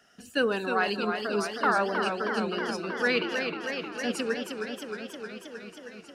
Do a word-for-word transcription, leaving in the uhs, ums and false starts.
Fu and writing in prose Carl when they heard the news of Brady.